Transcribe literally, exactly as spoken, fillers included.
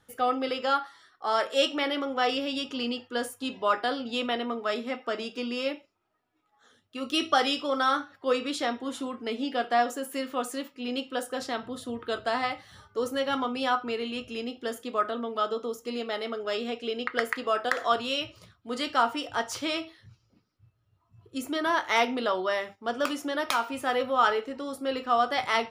Discount मिलेगा। और एक मैंने मंगवाई है ये क्लिनिक प्लस की बॉटल, ये मैंने मंगवाई है परी के लिए, क्योंकि परी को ना कोई भी शैम्पू शूट नहीं करता है, उसे सिर्फ और सिर्फ क्लिनिक प्लस का शैम्पू शूट करता है। तो उसने कहा मम्मी आप मेरे लिए क्लिनिक प्लस की बॉटल मंगवा दो, तो उसके लिए मैंने मंगवाई है क्लिनिक प्लस की बॉटल। और ये मुझे काफ़ी अच्छे, इसमें ना एग मिला हुआ है, मतलब इसमें ना काफ़ी सारे वो आ रहे थे तो उसमें लिखा हुआ था एग